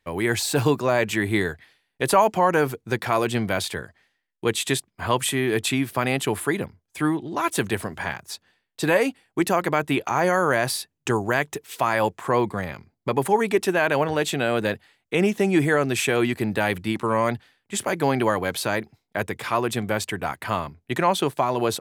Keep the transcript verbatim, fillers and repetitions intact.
We are so glad you're here. It's all part of The College Investor, which just helps you achieve financial freedom through lots of different paths. Today, we talk about the I R S Direct File Program. But before we get to that, I want to let you know that anything you hear on the show you can dive deeper on just by going to our website at the college investor dot com. You can also follow us